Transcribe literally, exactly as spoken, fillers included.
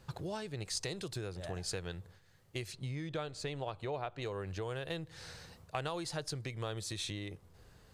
Like, why even extend till two thousand twenty-seven yeah. if you don't seem like you're happy or enjoying it? And I know he's had some big moments this year.